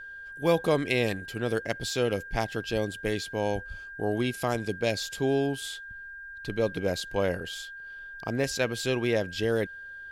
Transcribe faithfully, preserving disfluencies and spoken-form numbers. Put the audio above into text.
Welcome in to another episode of Patrick Jones Baseball, where we find the best tools to build the best players. On this episode, we have Jared.